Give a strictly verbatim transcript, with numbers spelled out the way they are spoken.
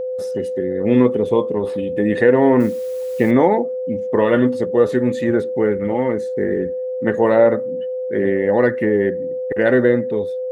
este, uno tras otro. Si te dijeron que no, probablemente se pueda hacer un sí después, ¿no? Este, mejorar, eh, ahora que crear eventos